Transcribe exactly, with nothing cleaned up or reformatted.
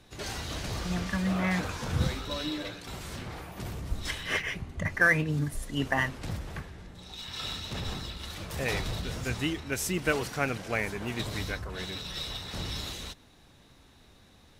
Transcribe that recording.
I'm coming there. Decorating the seabed. Hey, the the, the seabed was kind of bland. It needed to be decorated.